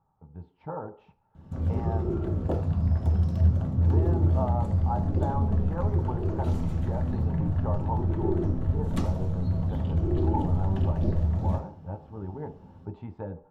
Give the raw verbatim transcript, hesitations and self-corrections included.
of this church. And then uh, I found that Jerry was kind of suggesting that we start homeschooling kids rather than just at school. And I was like, what? That's really weird. But she said,